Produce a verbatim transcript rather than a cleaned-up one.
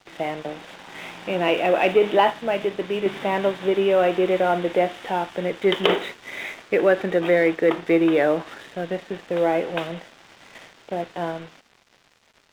sandals. And I, I, I did, last time I did the beaded sandals video, I did it on the desktop, and it didn't, it wasn't a very good video. So this is the right one. But, um,